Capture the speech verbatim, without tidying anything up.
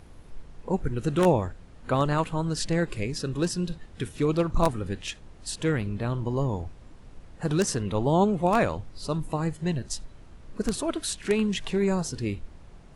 opened the door, gone out on the staircase, and listened to Fyodor Pavlovitch stirring down below. Had listened a long while, some five minutes, with a sort of strange curiosity,